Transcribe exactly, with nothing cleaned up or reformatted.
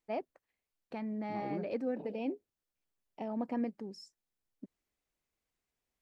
كان آه، معقولة؟ لإدوارد لين، آه، وما كملتوش.